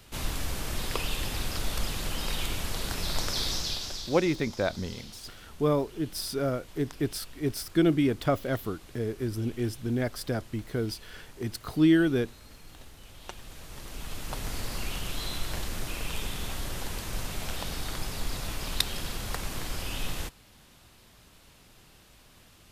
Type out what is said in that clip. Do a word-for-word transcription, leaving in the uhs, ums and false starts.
What do you think that means? Well, it's uh, it, it's it's going to be a tough effort. Uh, is the, is the next step, because it's clear that